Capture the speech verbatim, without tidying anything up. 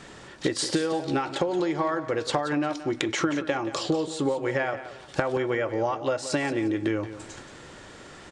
It's still not totally hard, but it's hard enough. We can trim it down close to what we have. That way we have a lot less sanding to do.